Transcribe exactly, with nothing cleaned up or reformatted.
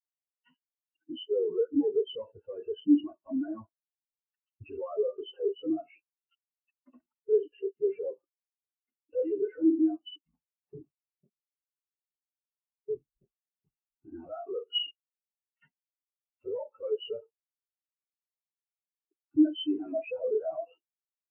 It's still a bit more bit soft if I just use my thumbnail, which is why I love this tape so much. There's a trick to the job. Don't use it for anything else. Now that looks a lot closer. And let's see how much I hold it out.